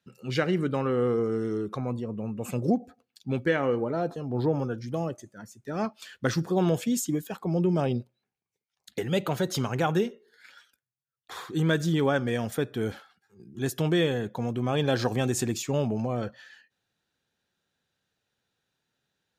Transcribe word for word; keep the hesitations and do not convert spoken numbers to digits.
j'arrive dans le, comment dire, dans, dans son groupe. Mon père, euh, voilà, tiens, bonjour, mon adjudant, et cetera, et cetera. Bah, je vous présente mon fils, il veut faire commando marine. Et le mec, en fait, il m'a regardé. Pff, il m'a dit, ouais, mais en fait, euh, laisse tomber, commando marine. Là, je reviens des sélections. Bon, moi.